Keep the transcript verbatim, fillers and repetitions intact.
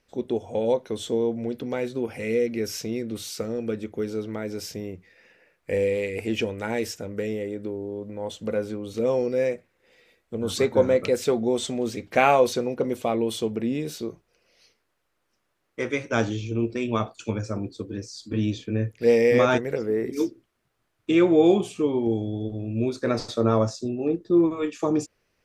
escuto rock, eu sou muito mais do reggae, assim, do samba, de coisas mais assim, é, regionais também aí do nosso Brasilzão, né? Eu não Ah, sei como bacana, é que é bacana. seu gosto musical, você nunca me falou sobre isso. É verdade, a gente não tem o hábito de conversar muito sobre, sobre isso, né? É, Mas primeira vez. eu, eu ouço música nacional assim muito de forma